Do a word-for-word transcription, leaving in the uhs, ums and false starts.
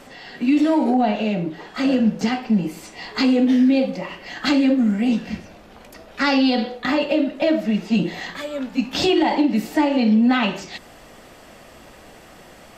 You know who I am. I am darkness. I am murder. I am rape. I am, I am everything. I am the killer in the silent night.